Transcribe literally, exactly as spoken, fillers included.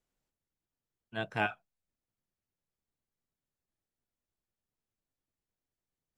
นะครับ